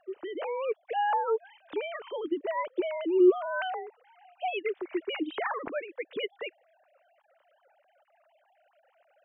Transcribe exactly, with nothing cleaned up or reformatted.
Hold it back anymore. Hey, this is Cassandra Shower Party for Kids Six.